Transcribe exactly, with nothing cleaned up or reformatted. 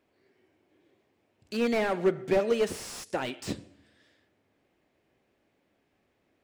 in our rebellious state,